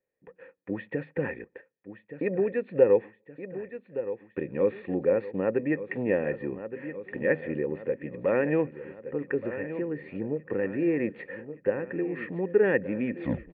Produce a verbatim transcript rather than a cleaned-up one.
Пусть оставит. И будет здоров, и будет здоров. Принес слуга снадобье к князю. Князь велел истопить баню, только захотелось ему проверить, так ли уж мудра девица.